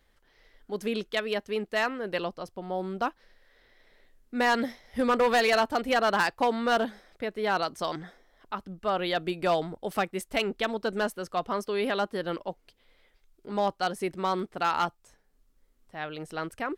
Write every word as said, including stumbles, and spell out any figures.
Mot vilka vet vi inte än, det lottas på måndag. Men hur man då väljer att hantera det här, kommer Peter Gerhardsson att börja bygga om och faktiskt tänka mot ett mästerskap? Han står ju hela tiden och matar sitt mantra att tävlingslandskamp